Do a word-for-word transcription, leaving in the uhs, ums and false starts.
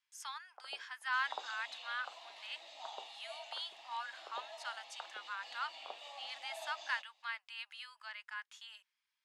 सन् दुई हजार आठमा उनले यू मी और हम चलचित्रबाट निर्देशकका रूपमा डेब्यू गरेका थिए।